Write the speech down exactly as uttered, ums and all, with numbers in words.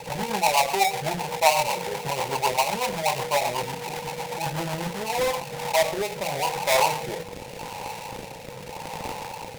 Видимо, лоток будет помочь. То есть мы в любой момент можем с вами удлинить его посредством вот второй степени.